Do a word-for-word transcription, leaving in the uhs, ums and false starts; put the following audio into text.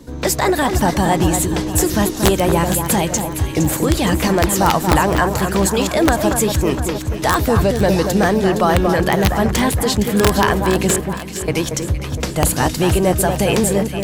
ist ein Radfahrparadies zu fast jeder Jahreszeit. Im Frühjahr kann man zwar auf Langarmtrikots nicht immer verzichten, dafür wird man mit Mandelbäumen und einer fantastischen Flora am Wegesrand gedicht. Das Radwegenetz auf der Insel